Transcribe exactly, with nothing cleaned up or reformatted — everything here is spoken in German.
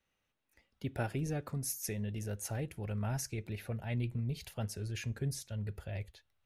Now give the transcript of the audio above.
Die Pariser Kunstszene dieser Zeit wurde maßgeblich von einigen nicht-französischen Künstlern geprägt.